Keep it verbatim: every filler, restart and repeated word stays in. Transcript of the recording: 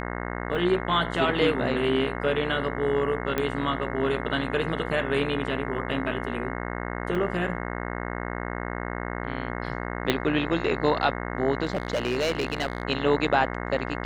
और ये पांच चार बिल्कुल लोग भाई। होंगे, ये करीना कपूर, करिश्मा कपूर, ये पता नहीं, करिश्मा तो खैर रही नहीं बेचारी, बहुत टाइम पहले चली गई। चलो खैर। हम्म, बिल्कुल बिल्कुल। देखो अब वो तो सब चले गए, लेकिन अब इन लोगों की बात करके